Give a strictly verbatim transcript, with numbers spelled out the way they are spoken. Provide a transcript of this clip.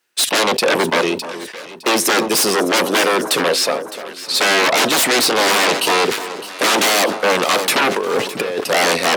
explaining to everybody is that this is a love letter to my son. So I just recently had a kid, found out in October that I had